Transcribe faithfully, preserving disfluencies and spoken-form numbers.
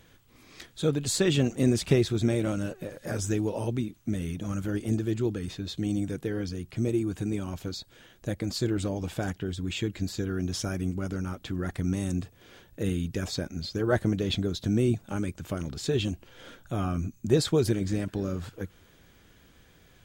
So the decision in this case was made on a, as they will all be made, on a very individual basis, meaning that there is a committee within the office that considers all the factors we should consider in deciding whether or not to recommend a death sentence. Their recommendation goes to me. I make the final decision. Um, this was an example of a